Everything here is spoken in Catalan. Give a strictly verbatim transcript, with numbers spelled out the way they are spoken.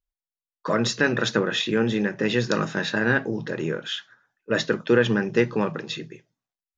Consten restauracions i neteges de la façana ulteriors; l'estructura es manté com al principi.